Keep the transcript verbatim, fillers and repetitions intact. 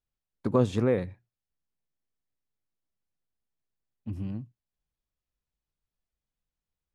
Tu gosta de ler? Uhum.